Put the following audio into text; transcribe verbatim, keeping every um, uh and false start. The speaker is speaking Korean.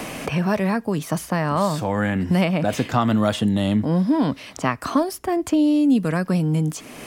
대화를 하고 있었어요. Soren. 네. That's a common Russian name. 우흠. 자, 컨스탄틴이 뭐라고 했는지